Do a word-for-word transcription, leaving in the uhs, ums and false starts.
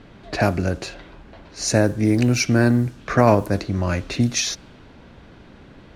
"Tablet," said the Englishman, proud that he might teach